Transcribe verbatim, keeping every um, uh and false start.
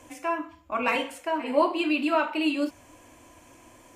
इसका और लाइक्स का। आई होप ये वीडियो आपके लिए यूज